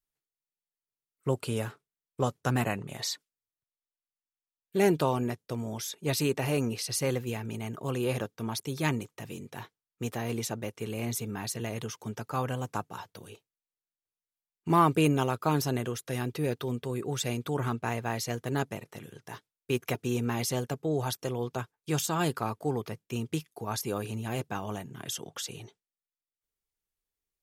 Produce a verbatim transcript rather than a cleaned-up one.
Lukija Lotta Merenmies. Lentoonnettomuus ja siitä hengissä selviäminen oli ehdottomasti jännittävintä, mitä Elisabetille ensimmäisellä eduskuntakaudella tapahtui. Maan pinnalla kansanedustajan työ tuntui usein turhanpäiväiseltä näpertelyltä, pitkäpiimäiseltä puuhastelulta, jossa aikaa kulutettiin pikkuasioihin ja epäolennaisuuksiin.